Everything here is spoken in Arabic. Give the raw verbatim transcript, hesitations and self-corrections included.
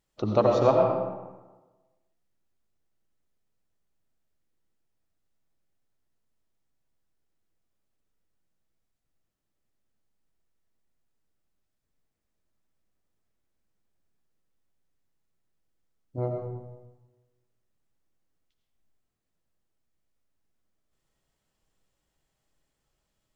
تتدرب سباحة؟ مم.